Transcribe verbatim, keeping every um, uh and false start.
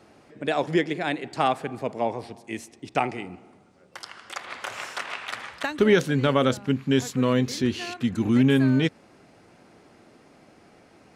und der auch wirklich ein Etat für den Verbraucherschutz ist. Ich danke Ihnen. Danke. Tobias Lindner war das Bündnis neunzig Die Grünen.